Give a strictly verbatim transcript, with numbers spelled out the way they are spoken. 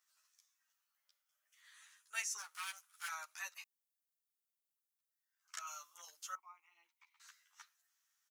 Nice little uh, pet, uh, little turbine head.